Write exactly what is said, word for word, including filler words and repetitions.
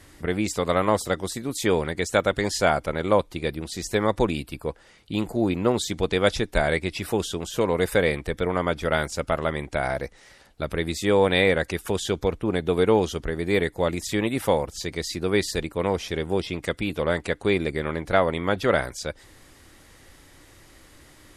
previsto dalla nostra Costituzione, che è stata pensata nell'ottica di un sistema politico in cui non si poteva accettare che ci fosse un solo referente per una maggioranza parlamentare. La previsione era che fosse opportuno e doveroso prevedere coalizioni di forze, che si dovesse riconoscere voci in capitolo anche a quelle che non entravano in maggioranza,